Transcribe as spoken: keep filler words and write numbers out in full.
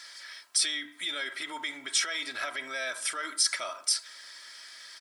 to, you know, people being betrayed and having their throats cut.